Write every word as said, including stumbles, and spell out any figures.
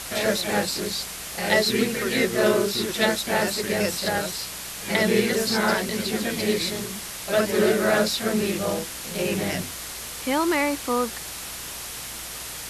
trespasses, as we forgive those who trespass against us. And lead us not into temptation, but deliver us from evil. Amen. Hail Mary, full of